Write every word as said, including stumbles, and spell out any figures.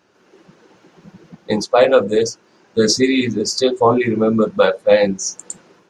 In spite of this, the series is still fondly remembered by fans.